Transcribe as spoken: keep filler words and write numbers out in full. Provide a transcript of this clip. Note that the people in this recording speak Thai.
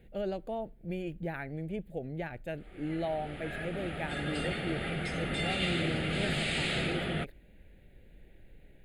เออแล้วก็มีอีกอย่างหนึ่งที่ผมอยากจะลองไปใช้บริการดูก็คือเห็นว่ามีเรื่องสปาด้วยใช่ไหม